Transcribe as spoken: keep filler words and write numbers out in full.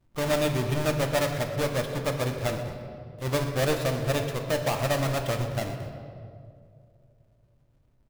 ଲୋକମାନେ ବିଭିନ୍ନ ପ୍ରକାର ଖାଦ୍ୟ ପ୍ରସ୍ତୁତ କରିଥାନ୍ତି ଏବଂ ପରେ ସନ୍ଧ୍ୟାରେ ଛୋଟ ପାହାଡ଼ମାନ ଚଢ଼ିଥାନ୍ତି।